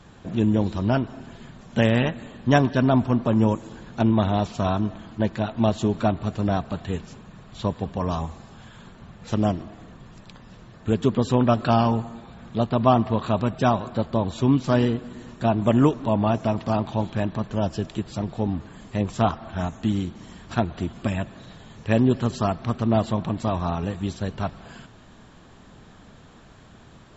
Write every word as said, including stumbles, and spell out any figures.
ยืนยงเท่านั้นแต่ยังจะนำผลประโยชน์อันมหาศาลในการมาสู่การพัฒนาประเทศสปป.ลาวฉะนั้นเพื่อจุดประสงค์ดังกล่าวรัฐบาลพวกข้าพเจ้าจะต้องสุมใส่การบรรลุเป้าหมายต่างๆของแผนพัฒนาเศรษฐกิจสังคมแห่งชาติห้าปีครั้งที่แปดแผนยุทธศาสตร์พัฒนาสองพันยี่สิบห้าและวิสัยทัศน์